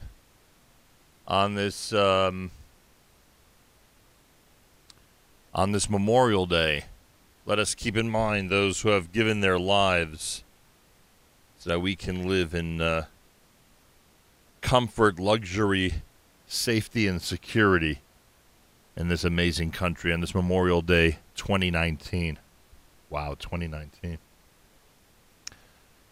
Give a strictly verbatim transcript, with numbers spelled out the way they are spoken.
on this um, on this Memorial Day. Let us keep in mind those who have given their lives so that we can live in uh, comfort, luxury, safety, and security in this amazing country on this Memorial Day twenty nineteen. Wow, twenty nineteen.